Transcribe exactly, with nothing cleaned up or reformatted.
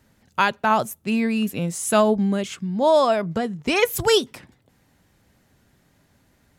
our thoughts, theories, and so much more. But this week,